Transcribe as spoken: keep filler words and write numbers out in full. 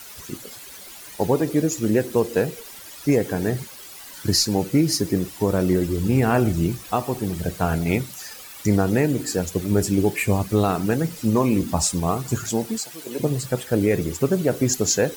Οπότε ο κύριος Βιλιέ τότε τι έκανε? Χρησιμοποίησε την κοραλιογενή άλγη από την Βρετάνη, την ανέμειξε, ας το πούμε έτσι λίγο πιο απλά, με ένα κοινό λίπασμα και χρησιμοποίησε αυτό το λίπασμα σε κάποιες καλλιέργειες. Τότε διαπίστωσε